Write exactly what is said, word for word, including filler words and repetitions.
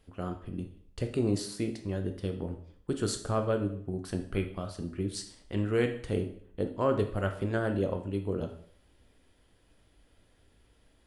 grumpily, taking his seat near the table, which was covered with books and papers and briefs and red tape and all the paraphernalia of legal affairs.